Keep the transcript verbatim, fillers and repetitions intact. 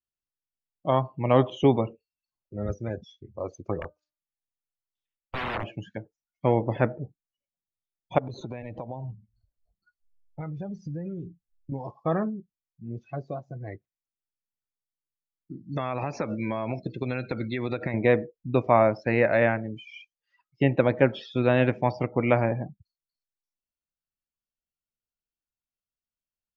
اه، ما انا قلت سوبر. انا ما سمعتش، بس طلعت. مش مشكلة. هو بحبه. بحب السوداني طبعا. انا مش عارف السوداني مؤخرا، مش حاسه احسن حاجه. على حسب، ما ممكن تكون اللي انت بتجيبه ده كان جايب دفعة سيئة يعني، مش أكيد انت ما اكلتش السوداني اللي في مصر كلها يعني.